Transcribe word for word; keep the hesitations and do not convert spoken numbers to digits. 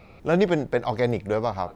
แล้วนี่เป็นเป็นออร์แกนิกด้วยป่ะครับ